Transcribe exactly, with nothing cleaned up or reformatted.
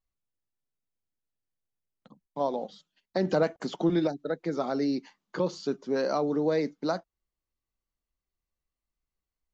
خلاص، انت ركز، كل اللي هتركز عليه قصه او روايه بلاك